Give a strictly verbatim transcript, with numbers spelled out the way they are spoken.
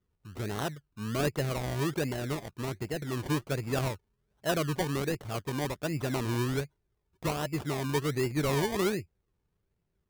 جناب میں کہہ رہا ہوں کہ میں نے اپنا ٹکٹ منسوخ کر دیا ہے اور ابھی تک میرے کھاتے میں رقم جمع نہیں ہوئی ہے. تو آپ اس معاملے کو دیکھ بھی رہے ہو نہیں؟